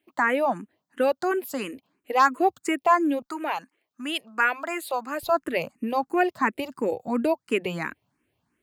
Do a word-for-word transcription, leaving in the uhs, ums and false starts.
ᱛᱟᱭᱚᱢ ᱨᱚᱛᱚᱱ ᱥᱮᱱ ᱨᱟᱜᱷᱚᱵ ᱪᱮᱛᱚᱱ ᱧᱩᱛᱩᱢᱟᱱ ᱢᱤᱫ ᱵᱟᱸᱵᱽᱲᱮ ᱥᱚᱵᱷᱟᱥᱚᱫ ᱨᱮ ᱱᱚᱠᱚᱞ ᱠᱷᱟᱹᱛᱤᱨ ᱠᱚ ᱚᱰᱚᱠ ᱠᱮᱫᱮᱭᱟ ᱾